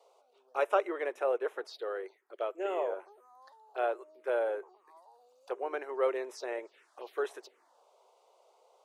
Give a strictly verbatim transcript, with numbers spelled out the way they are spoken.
I thought you were going to tell a different story about no. the uh, uh, the the woman who wrote in saying, "Oh, first it's